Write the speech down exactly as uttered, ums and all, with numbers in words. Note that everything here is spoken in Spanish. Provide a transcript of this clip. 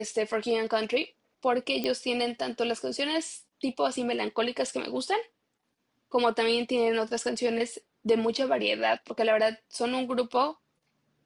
este For King and Country, porque ellos tienen tanto las canciones tipo así melancólicas que me gustan, como también tienen otras canciones de mucha variedad, porque la verdad son un grupo